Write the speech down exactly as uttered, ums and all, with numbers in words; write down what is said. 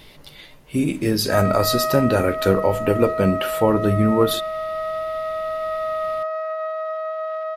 He is an Assistant Director of Development for the University.